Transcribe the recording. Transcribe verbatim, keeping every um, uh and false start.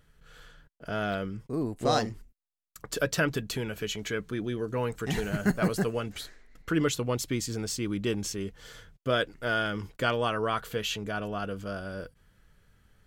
Um, Ooh, fun. Well, t- attempted tuna fishing trip. We we were going for tuna. That was the one, pretty much the one species in the sea we didn't see. But um, got a lot of rockfish and got a lot of uh,